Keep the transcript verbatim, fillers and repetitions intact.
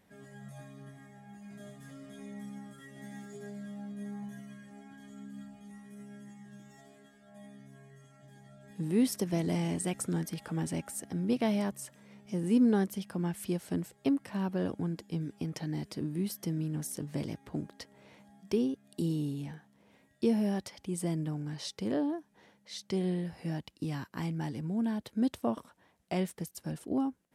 Wüstewelle sechsundneunzig Komma sechs Megahertz, siebenundneunzig Komma fünfundvierzig im Kabel und im Internet wüste Welle punkt de. Ihr hört die Sendung Still. Still hört ihr einmal im Monat, Mittwoch, elf bis zwölf Uhr.